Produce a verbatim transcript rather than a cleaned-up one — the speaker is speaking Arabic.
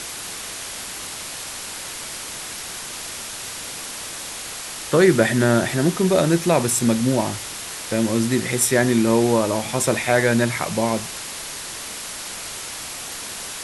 طيب احنا احنا ممكن بقى نطلع بس مجموعة، فاهم قصدي؟ بحيث يعني اللي هو لو حصل حاجة نلحق بعض.